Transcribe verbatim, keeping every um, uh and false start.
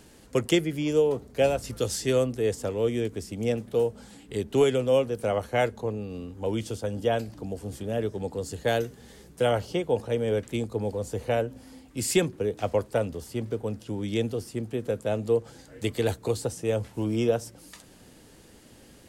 porque he vivido cada situación de desarrollo, de crecimiento. Eh, tuve el honor de trabajar con Mauricio Sanján como funcionario, como concejal. Trabajé con Jaime Bertín como concejal y siempre aportando, siempre contribuyendo, siempre tratando de que las cosas sean fluidas.